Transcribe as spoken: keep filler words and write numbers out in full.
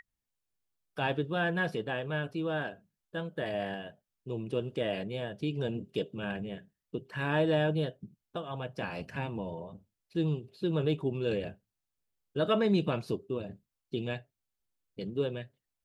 กลายเป็นว่าน่าเสียดายมากที่ว่าตั้งแต่หนุ่มจนแก่เนี่ยที่เงินเก็บมาเนี่ยสุดท้ายแล้วเนี่ยต้องเอามาจ่ายค่าหมอซึ่งซึ่งมันไม่คุ้มเลยอ่ะแล้วก็ไม่มีความสุขด้วยจริงไหมเห็นด้วยไหม